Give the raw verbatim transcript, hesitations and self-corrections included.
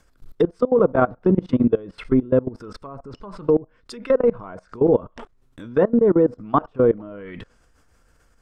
It's all about finishing those three levels as fast as possible to get a high score. Then there is Macho Mode.